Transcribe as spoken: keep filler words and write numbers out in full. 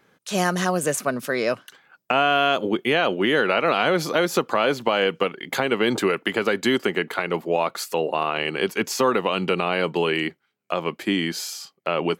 Cam, how was this one for you? Uh, w- yeah, weird. I don't know. I was I was surprised by it, but kind of into it because I do think it kind of walks the line. It's it's sort of undeniably of a piece uh, with